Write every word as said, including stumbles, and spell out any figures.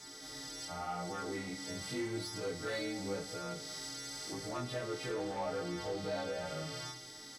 uh, where we infuse the grain with, uh, with one temperature of water. We hold that at a